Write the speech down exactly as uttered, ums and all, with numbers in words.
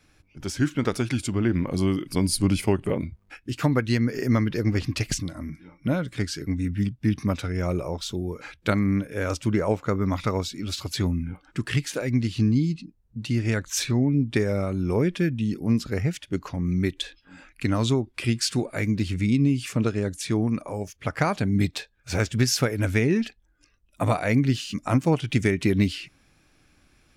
Das hilft mir tatsächlich zu überleben, also sonst würde ich verrückt werden. Ich komme bei dir immer mit irgendwelchen Texten an. Ja. Ne? Du kriegst irgendwie Bildmaterial auch so. Dann hast du die Aufgabe, mach daraus Illustrationen. Ja. Du kriegst eigentlich nie die Reaktion der Leute, die unsere Hefte bekommen, mit. Genauso kriegst du eigentlich wenig von der Reaktion auf Plakate mit. Das heißt, du bist zwar in der Welt, aber eigentlich antwortet die Welt dir nicht.